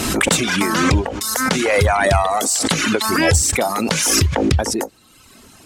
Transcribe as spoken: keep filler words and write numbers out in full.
To you, the A I asked, looking askance as it